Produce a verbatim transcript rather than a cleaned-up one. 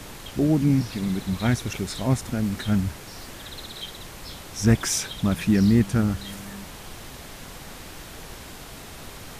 Boden, die man mit dem Reißverschluss raustrennen kann. sechs mal vier Meter.